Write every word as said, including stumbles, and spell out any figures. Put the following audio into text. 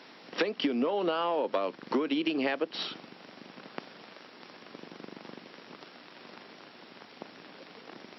Think you know now about good eating habits?